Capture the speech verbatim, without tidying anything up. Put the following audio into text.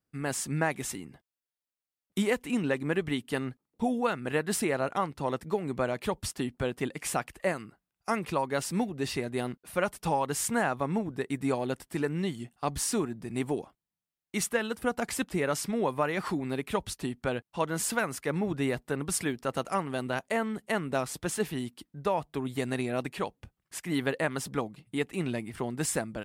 Mess Magazine. I ett inlägg med rubriken H och M reducerar antalet gångbara kroppstyper till exakt en anklagas modekedjan för att ta det snäva modeidealet till en ny, absurd nivå. Istället för att acceptera små variationer i kroppstyper har den svenska modejätten beslutat att använda en enda specifik datorgenererad kropp, skriver M S blogg i ett inlägg från december